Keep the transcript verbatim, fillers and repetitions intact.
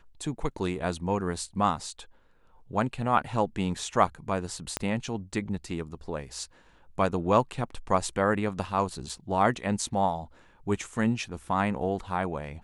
too quickly as motorists must, one cannot help being struck by the substantial dignity of the place, by the well-kept prosperity of the houses, large and small, which fringe the fine old highway.